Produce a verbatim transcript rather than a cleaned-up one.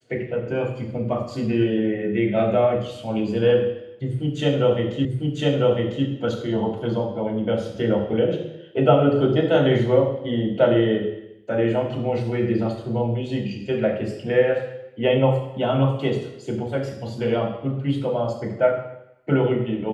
spectateurs qui font partie des, des gradins, qui sont les élèves, qui soutiennent leur équipe, qui soutiennent leur équipe parce qu'ils représentent leur université et leur collège. Et d'un autre côté, tu as les joueurs, tu as les, t'as les gens qui vont jouer des instruments de musique. J'ai fait de la caisse claire, il y a, une or- il y a un orchestre. C'est pour ça que c'est considéré un peu plus comme un spectacle que le rugby.